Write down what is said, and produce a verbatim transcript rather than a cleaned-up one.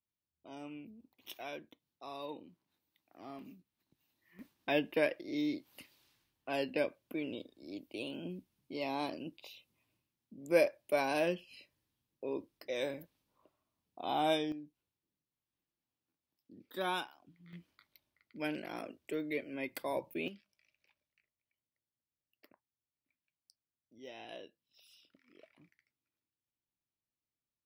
Um, at all. Um, I don't eat. I don't finish eating lunch, breakfast. Okay. I got went out to get my coffee. Yes. Yeah.